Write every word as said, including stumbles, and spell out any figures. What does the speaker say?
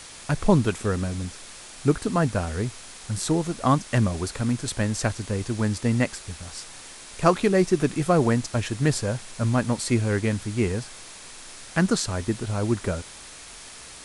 I pondered for a moment, looked at my diary, and saw that Aunt Emma was coming to spend Saturday to Wednesday next with us, calculated that if I went I should miss her and might not see her again for years, and decided that I would go.